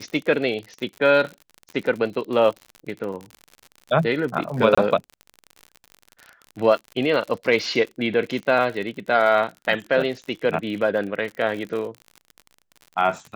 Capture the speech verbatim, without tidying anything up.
stiker nih, stiker stiker bentuk love gitu. Hah? Jadi lebih Ah, buat ke apa? buat inilah appreciate leader kita. Jadi kita tempelin stiker di badan mereka gitu. Astaga.